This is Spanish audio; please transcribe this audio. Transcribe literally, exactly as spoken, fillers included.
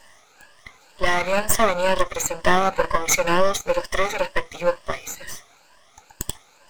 La alianza venía representada por comisionados de los tres respectivos países.